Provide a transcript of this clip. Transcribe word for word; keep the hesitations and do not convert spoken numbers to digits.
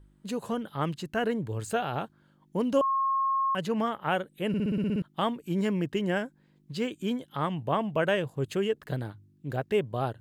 ᱡᱚᱠᱷᱚᱱ ᱟᱢ ᱪᱮᱛᱟᱱ ᱨᱮᱧ ᱵᱷᱚᱨᱥᱟᱜᱼᱟ ᱩᱱᱫᱚ ᱟᱸᱡᱚᱢᱟ ᱟᱨ ᱮᱱ ᱟᱢ ᱤᱧᱮᱢ ᱢᱤᱛᱟᱹᱧᱟ ᱡᱮ ᱤᱧ ᱟᱢ ᱵᱟᱢ ᱵᱟᱰᱟᱭ ᱦᱚᱪᱚᱭᱮᱫ ᱠᱟᱱᱟ ᱾ (ᱜᱟᱛᱮ ᱵᱟᱨ)